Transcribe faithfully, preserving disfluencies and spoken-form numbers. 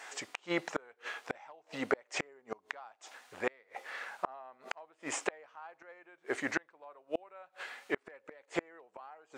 to keep the, the healthy bacteria in your gut there. Um, obviously stay hydrated. If you drink a lot of water, if that bacteria or virus is